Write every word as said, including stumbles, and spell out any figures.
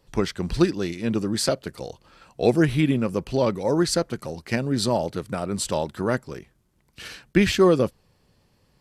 Push completely into the receptacle. Overheating of the plug or receptacle can result if not installed correctly. Be sure the